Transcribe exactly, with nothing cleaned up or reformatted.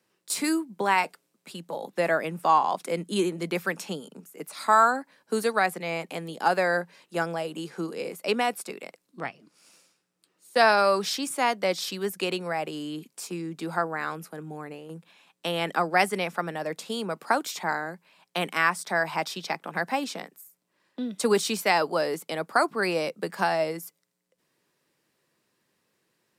two Black people that are involved in, in the different teams. It's her, who's a resident, and the other young lady who is a med student. Right. So she said that she was getting ready to do her rounds one morning, and a resident from another team approached her and asked her, had she checked on her patients? Mm. To which she said was inappropriate because